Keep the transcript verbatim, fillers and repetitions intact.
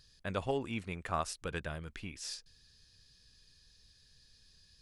and the whole evening cost but a dime apiece.